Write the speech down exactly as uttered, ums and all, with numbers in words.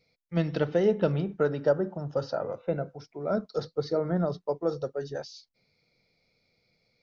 Mentre feia camí predicava i confessava, fent apostolat especialment als pobles de pagès.